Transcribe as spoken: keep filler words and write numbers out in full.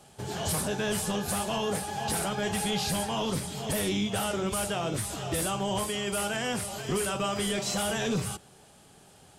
صاحب ذوالفقار کرمت بی شمار ای در مدد دلمو میبره رو لبم یک سره